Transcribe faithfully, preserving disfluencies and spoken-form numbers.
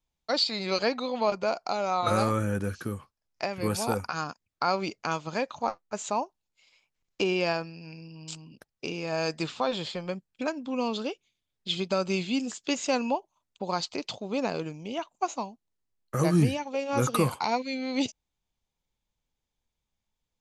Moi, je suis une vraie gourmande, hein. Alors Ah là, ouais, d'accord. eh, Je mais vois moi, ça. un, ah oui, un vrai croissant. Et, euh, et euh, des fois, je fais même plein de boulangeries. Je vais dans des villes spécialement pour acheter, trouver la- le meilleur croissant, Ah la oui, meilleure viennoiserie. d'accord. Ah oui, oui, oui.